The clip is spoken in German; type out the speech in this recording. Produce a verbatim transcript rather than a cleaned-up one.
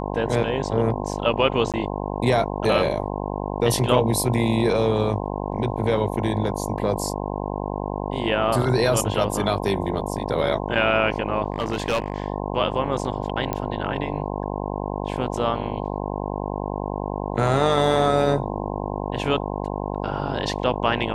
Dead Space äh, und äh, World War Z. Ja, ja, ähm, ja. Das sind, glaube ich, so die äh, Mitbewerber für den letzten Platz. Ja. Für den ersten Platz, je nachdem, wie man es sieht, aber ja. Ja, genau. Also ich glaube, wollen wir uns noch auf einen von denen einigen? Ich würde sagen... Äh... Ich würde... Äh, ich glaube, Binding